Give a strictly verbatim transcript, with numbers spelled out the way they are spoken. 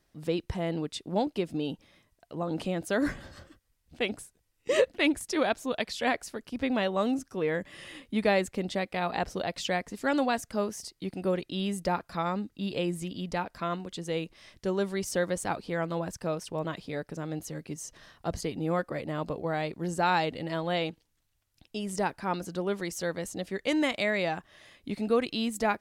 vape pen, which won't give me lung cancer. Thanks. Thanks to Absolute Extracts for keeping my lungs clear. You guys can check out Absolute Extracts. If you're on the West Coast, you can go to ease dot com, E A Z E dot com, which is a delivery service out here on the West Coast. Well, not here because I'm in Syracuse, upstate New York right now, but where I reside in L A, ease dot com is a delivery service. And if you're in that area, you can go to ease dot